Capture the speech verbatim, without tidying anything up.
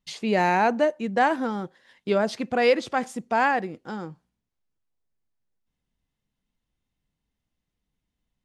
desfiada e da RAM. E eu acho que para eles participarem. Ah,